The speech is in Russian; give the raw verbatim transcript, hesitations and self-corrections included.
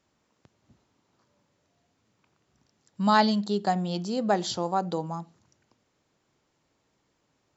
маленькие комедии большого дома